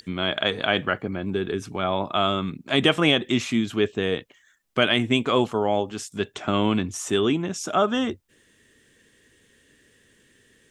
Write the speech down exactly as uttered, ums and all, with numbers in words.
I, I, I'd recommend it as well. Um, I definitely had issues with it, but I think overall, just the tone and silliness of it